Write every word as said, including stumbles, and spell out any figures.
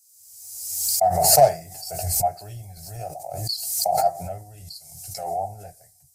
I'm afraid that if my dream is realised, I'll have no reason to go on living.